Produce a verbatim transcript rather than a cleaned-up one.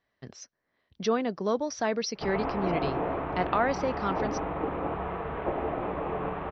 Join a global cybersecurity community at R S A Conference.